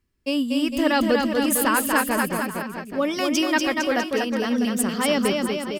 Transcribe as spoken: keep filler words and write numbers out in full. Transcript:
ಈ ತರ ಬದುಕಿ ಸಾಕ್ ಸಾಕಾಗಿದೆ. ಒಳ್ಳೆ ಜೀವನ ಕಟ್ಕೊಳಕ್ಕೆ ನಂಗೆ ನಿಮ್ ಸಹಾಯ ಬೇಕು.